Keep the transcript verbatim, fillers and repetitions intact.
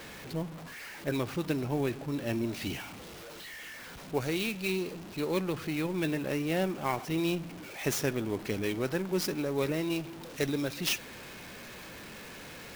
المفروض ان هو يكون امين فيها، وهيجي يقول له في يوم من الايام اعطيني حساب الوكاله. وده الجزء الاولاني اللي ما فيش